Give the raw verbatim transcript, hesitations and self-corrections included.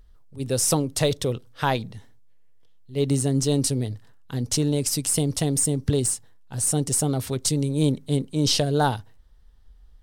with the song titled Hide. Ladies and gentlemen, until next week, same time, same place, asante sana for tuning in, and inshallah,